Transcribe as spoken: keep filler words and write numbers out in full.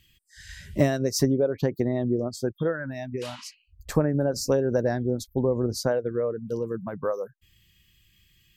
And they said, you better take an ambulance. So they put her in an ambulance. twenty minutes later, that ambulance pulled over to the side of the road and delivered my brother.